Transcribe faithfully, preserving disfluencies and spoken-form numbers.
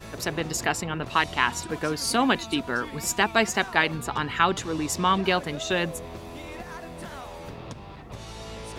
I've been discussing on the podcast, but goes so much deeper with step-by-step guidance on how to release mom guilt and shoulds.